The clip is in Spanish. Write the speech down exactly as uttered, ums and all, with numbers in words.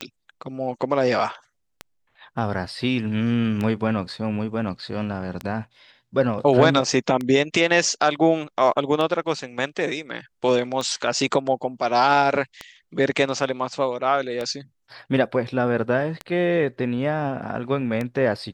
¿Cómo, cómo la llevas? A Brasil, mm, muy buena opción, muy buena opción, la verdad. Bueno, O bueno, realmente, si también tienes algún, a- alguna otra cosa en mente, dime. Podemos así como comparar, ver qué nos sale más favorable y así. mira, pues la verdad es que tenía algo en mente, así